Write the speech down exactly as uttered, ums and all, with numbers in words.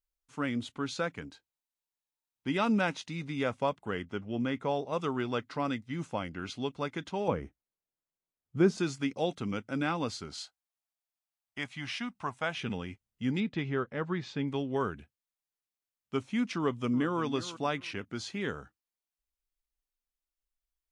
frames per second. The unmatched E V F upgrade that will make all other electronic viewfinders look like a toy. This is the ultimate analysis. If you shoot professionally, you need to hear every single word. The future of the mirrorless flagship is here.